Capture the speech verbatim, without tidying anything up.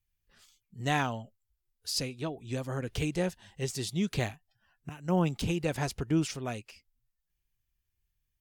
now say, yo, you ever heard of K-Dev? It's this new cat. Not knowing K-Dev has produced for like